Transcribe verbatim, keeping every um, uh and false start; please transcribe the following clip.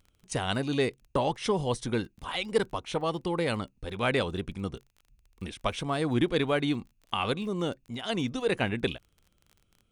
ചാനലിലെ talk show ഹോസ്റ്റുകൾ ഭയങ്കര പക്ഷപാതത്തോടെയാണ് പരിപാടി അവതരിപ്പിക്കുന്നത്. നിഷ്പക്ഷമായ ഒരു പരിപാടിയും അവരിൽ നിന്ന് ഞാൻ ഇതുവരെ കണ്ടിട്ടില്ല.